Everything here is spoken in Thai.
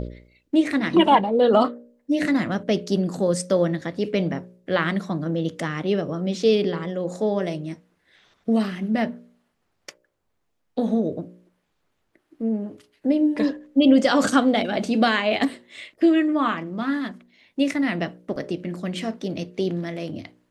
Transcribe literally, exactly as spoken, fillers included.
นี่ขนาดขนาดนั้นเลยเหรอนี่ขนาดว่าไปกินโคสโตนนะคะที่เป็นแบบร้านของอเมริกาที่แบบว่าไม่ใช่ร้านโลคอลอะไรเงี้ยหวานแบบโอ้โหอืมไม่ไม่ก็ไม่รู้จะเอาคำไหนมาอธิบายอ่ะคือมันหวานมากนี่ขนาดแบบปกติเป็นคนชอบกินไอติมอะไรเงี้ย